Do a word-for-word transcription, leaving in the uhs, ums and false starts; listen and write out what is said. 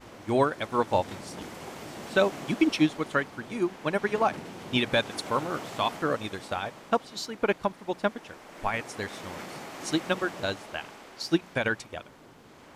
your ever-evolving sleep. So you can choose what's right for you whenever you like. Need a bed that's firmer or softer on either side? Helps you sleep at a comfortable temperature. Quiets their snores. Sleep Number does that. Sleep better together.